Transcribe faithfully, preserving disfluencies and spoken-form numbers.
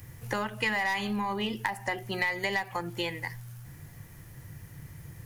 Thor quedará inmóvil hasta el final de la contienda.